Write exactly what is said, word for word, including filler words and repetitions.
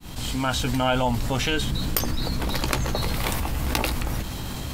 Massive nylon pushers.